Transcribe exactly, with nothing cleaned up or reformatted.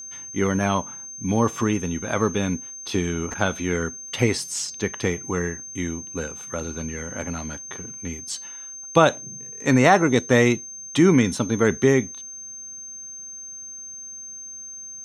You are now more free than you've ever been to have your tastes dictate where you live rather than your economic needs. But in the aggregate, they do mean something very big.